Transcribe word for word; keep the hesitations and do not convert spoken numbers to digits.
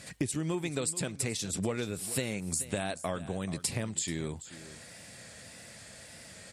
It's removing those temptations. What are the things that are going to tempt you?